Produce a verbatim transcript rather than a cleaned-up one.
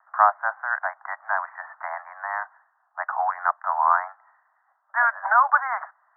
processor? I didn't. I was just standing there, like holding up the line. Dude, nobody... Ex-